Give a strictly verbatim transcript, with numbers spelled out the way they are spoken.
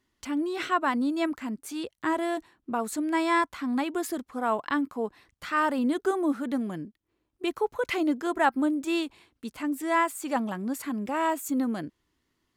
बिथांनि हाबानि नेमखान्थि आरो बाउसोमनाया थांनाय बोसोरफोराव आंखौ थारैनो गोमोहोदोंमोन। बेखौ फोथायनो गोब्राबमोन दि बिथांजोआ सिगांलांनो सानगासिनोमोन!